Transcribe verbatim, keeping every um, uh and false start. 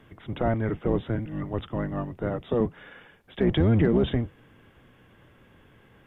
take some time there to fill us in on what's going on with that. So stay tuned. You're listening